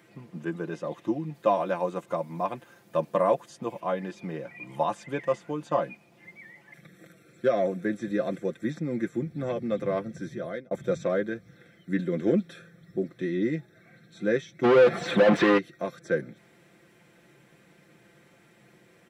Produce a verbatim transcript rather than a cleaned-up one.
Und wenn wir das auch tun, da alle Hausaufgaben machen, dann braucht es noch eines mehr. Was wird das wohl sein? Ja, und wenn Sie die Antwort wissen und gefunden haben, dann tragen Sie sie ein auf der Seite wildundhund.de slash Tour zwanzig achtzehn.